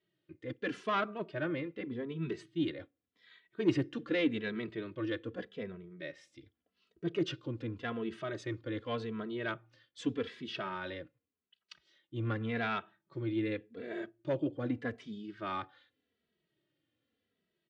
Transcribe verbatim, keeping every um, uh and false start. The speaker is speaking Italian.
E per farlo chiaramente bisogna investire. Quindi se tu credi realmente in un progetto, perché non investi? Perché ci accontentiamo di fare sempre le cose in maniera superficiale, in maniera, come dire, eh, poco qualitativa?